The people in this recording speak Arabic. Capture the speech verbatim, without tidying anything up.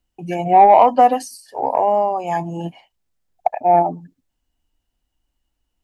يعني هو اه درس واه يعني آه